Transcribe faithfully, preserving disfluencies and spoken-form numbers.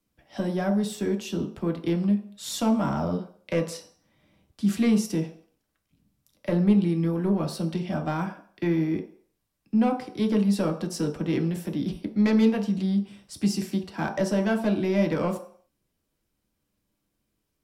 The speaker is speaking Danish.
havde jeg researchet på et emne så meget, at de fleste almindelige neurologer, som det her var, øh, nok ikke er lige så opdateret på det emne, fordi medmindre de lige specifikt har, altså i hvert fald læger i det offentlige,